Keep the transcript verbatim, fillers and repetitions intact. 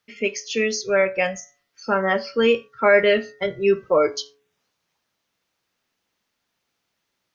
fixtures were against Llanelli, Cardiff and Newport.